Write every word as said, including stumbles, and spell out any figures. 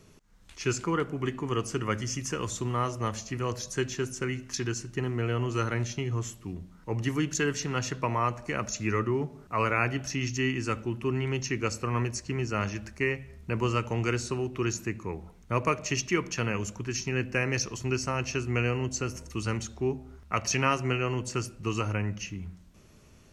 Českou republiku v roce dva tisíce osmnáct navštívilo třicet šest celá tři milionu zahraničních hostů. Obdivují především naše památky a přírodu, ale rádi přijíždějí i za kulturními či gastronomickými zážitky nebo za kongresovou turistikou. Naopak čeští občané uskutečnili téměř osmdesát šest milionů cest v tuzemsku a třináct milionů cest do zahraničí.